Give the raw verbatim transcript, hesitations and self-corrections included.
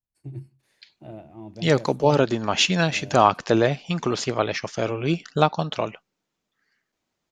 El coboară din mașină și dă actele, inclusiv ale șoferului, la control.